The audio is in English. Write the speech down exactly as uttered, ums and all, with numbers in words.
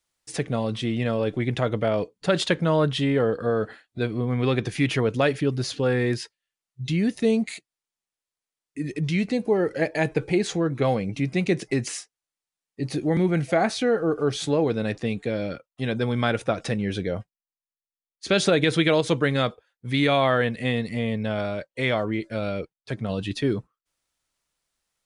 technology, you know, like we can talk about touch technology or, or the, when we look at the future with light field displays, do you think, do you think we're at the pace we're going? Do you think it's, it's, it's, we're moving faster or, or slower than I think, uh, you know, than we might've thought ten years ago? Especially, I guess we could also bring up V R and, and, and uh, A R uh, technology too.